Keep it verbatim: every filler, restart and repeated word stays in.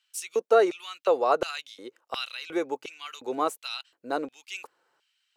ಸಿಗುತ್ತಾ ಇಲ್ವಾ ಅಂತ ವಾದ ಆಗಿ ಆ ರೈಲ್ವೆ ಬುಕಿಂಗ್ ಮಾಡೋ ಗುಮಾಸ್ತ ನನ್ ಬುಕಿಂಗ್